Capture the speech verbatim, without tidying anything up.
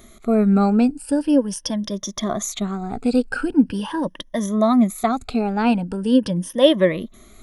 For a moment, Sylvia was tempted to tell Estrella that it couldn't be helped as long as South Carolina believed in slavery.